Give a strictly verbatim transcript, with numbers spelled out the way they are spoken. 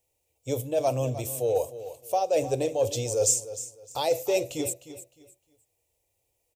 you've never known before. Father, in the name of Jesus, I thank you